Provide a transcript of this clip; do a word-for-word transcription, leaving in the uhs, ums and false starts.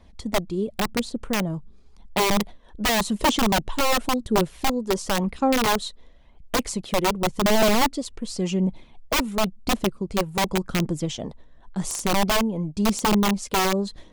to the D upper soprano, and though sufficiently powerful to have filled the San Carlos, executed with the minutest precision every difficulty of vocal composition, ascending and descending scales,